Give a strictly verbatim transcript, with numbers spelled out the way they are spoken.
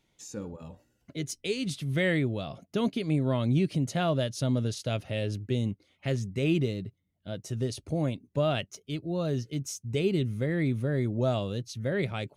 so well. It's aged very well. Don't get me wrong. You can tell that some of the stuff has been, has dated uh, to this point, but it was, it's dated very, very well. It's very high